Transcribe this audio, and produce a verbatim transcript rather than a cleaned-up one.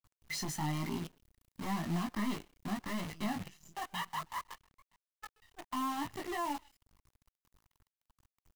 society. Yeah, not great. Not great. Yeah. uh, no.